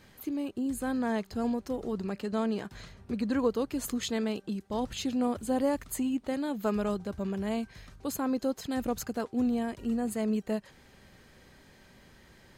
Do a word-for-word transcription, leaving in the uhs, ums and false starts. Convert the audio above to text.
Ime и за наактуелното од Македонија. Меѓу другото, ќе слушнеме и поопширно за реакциите на ВМРО Д П М Н Е по самитот на Европската Унија и на земјите